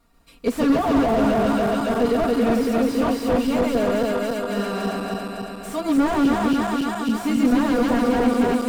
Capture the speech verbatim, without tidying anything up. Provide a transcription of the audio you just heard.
Et seulement, son image, ses images,